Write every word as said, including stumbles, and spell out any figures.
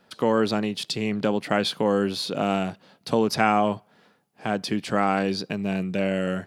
scorers on each team, double try scorers. Uh, Tolutau had two tries, and then their